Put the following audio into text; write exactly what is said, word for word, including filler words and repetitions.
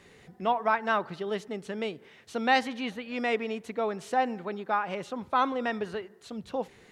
Not right now, because you're listening to me. Some messages that you maybe need to go and send when you got here. Some family members, some tough